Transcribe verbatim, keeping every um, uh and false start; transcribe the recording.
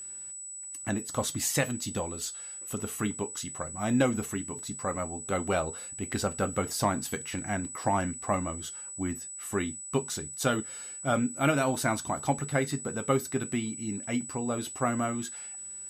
And it's cost me seventy dollars for the free Booksy promo. I know the free Booksy promo will go well because I've done both science fiction and crime promos with free Booksy. So um, I know that all sounds quite complicated, but they're both going to be in April, those promos.